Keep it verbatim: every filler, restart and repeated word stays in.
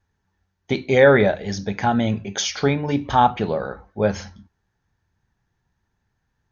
The area is becoming extremely popular with